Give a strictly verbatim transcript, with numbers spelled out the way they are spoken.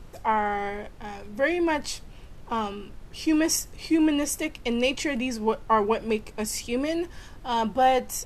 are uh, very much um, humus, humanistic in nature. These w- are what make us human, uh, but